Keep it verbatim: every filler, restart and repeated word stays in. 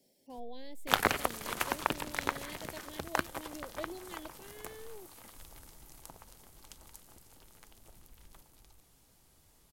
เพราะว่าเสียงของนักเต้นของเราจะกลับมาด้วยมาอยู่ได้ร่วมงานหรือเปล่า